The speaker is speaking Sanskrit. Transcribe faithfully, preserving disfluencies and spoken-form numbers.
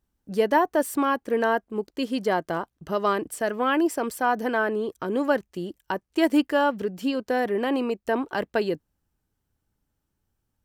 यदा तस्मात् ऋणात् मुक्तिः जाता, भवान् सर्वाणि संसाधनानि अनुवर्ति अत्यधिक वृद्धियुत ऋणनिमित्तम् अर्पयत्।